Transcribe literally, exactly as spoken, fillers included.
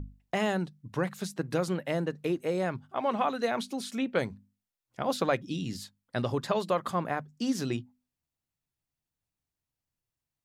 And breakfast that doesn't end at eight a.m. I'm on holiday, I'm still sleeping. I also like ease, and the Hotels dot com app easily